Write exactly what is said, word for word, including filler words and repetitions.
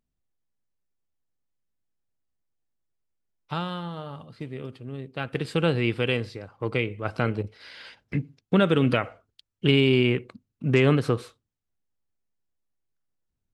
Ah, siete, ocho, nueve. Ah, tres horas de diferencia. Ok, bastante. Una pregunta. Eh, ¿de dónde sos?